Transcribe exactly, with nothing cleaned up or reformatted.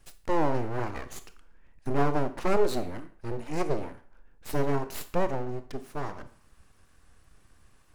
fully roused, and although clumsier and heavier, set out steadily to follow.